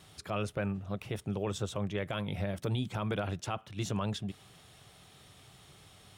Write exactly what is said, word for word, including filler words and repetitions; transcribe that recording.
skraldespanden. Hold kæft, en lortesæson, de er i gang i her. Efter ni kampe, der har de tabt lige så mange som de